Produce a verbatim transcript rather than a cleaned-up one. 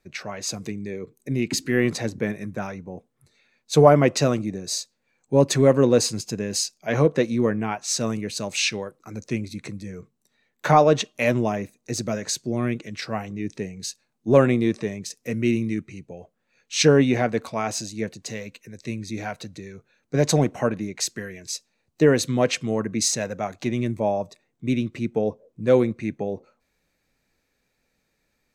to try something new, and the experience has been invaluable. So why am I telling you this? Well, to whoever listens to this, I hope that you are not selling yourself short on the things you can do. College and life is about exploring and trying new things, learning new things, and meeting new people. Sure, you have the classes you have to take and the things you have to do, but that's only part of the experience. There is much more to be said about getting involved, meeting people, knowing people,